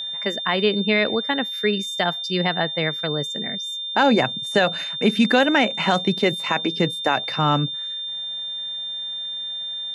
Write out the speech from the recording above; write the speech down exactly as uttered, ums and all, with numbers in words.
because I didn't hear it. What kind of free stuff do you have out there for listeners? Oh, yeah. So if you go to my healthy kids happy kids dot com